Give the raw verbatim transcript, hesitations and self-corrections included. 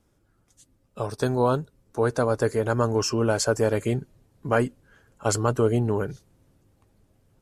Aurtengoan, poeta batek eramango zuela esatearekin, bai, asmatu egin nuen.